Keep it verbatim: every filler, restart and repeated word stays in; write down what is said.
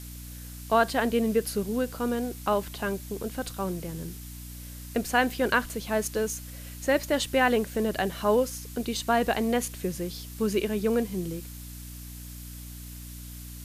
Orte, an denen wir zur Ruhe kommen, auftanken und vertrauen lernen. Im Psalm vierundachtzig heißt es: Selbst der Sperling findet ein Haus und die Schwalbe ein Nest für sich, wo sie ihre Jungen hinlegt.